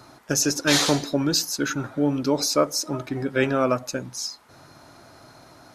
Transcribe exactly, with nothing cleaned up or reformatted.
Es ist ein Kompromiss zwischen hohem Durchsatz und geringer Latenz.